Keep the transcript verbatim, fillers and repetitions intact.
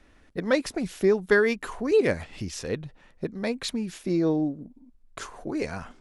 "It makes me feel very queer," he said. "It makes me feel queer."